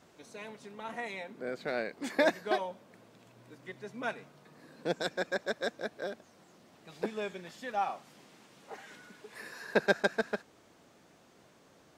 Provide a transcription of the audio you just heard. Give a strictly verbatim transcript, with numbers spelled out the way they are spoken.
The sandwich in my hand. That's right. Ready to go. Let's get this money. Because we live in the shit house.